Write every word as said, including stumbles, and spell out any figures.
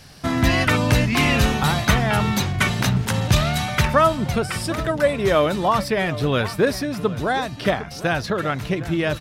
I am from Pacifica Radio in Los Angeles. This is the BradCast, as heard on K P F